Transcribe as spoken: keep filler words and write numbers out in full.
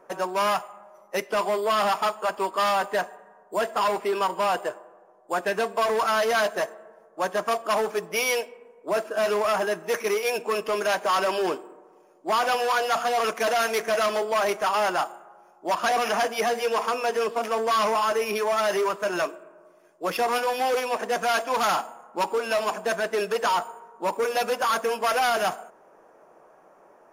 عباد الله اتقوا الله حق تقاته واسعوا في مرضاته وتدبروا آياته وتفقهوا في الدين واسألوا أهل الذكر إن كنتم لا تعلمون. واعلموا أن خير الكلام كلام الله تعالى وخير الهدي هدي محمد صلى الله عليه وآله وسلم وشر الأمور محدثاتها وكل محدثة بدعة وكل بدعة ضلالة